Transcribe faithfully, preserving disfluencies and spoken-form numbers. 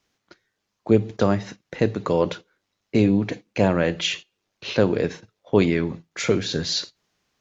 Gwibdaith pibgod, uwd garej, llywydd, hoyw, trowsus.